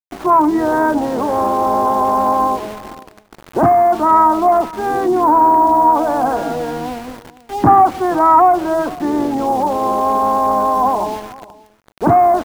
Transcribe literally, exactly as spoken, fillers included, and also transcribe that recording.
创业女王，谁把罗西牛哎，把谁拉的西牛，谁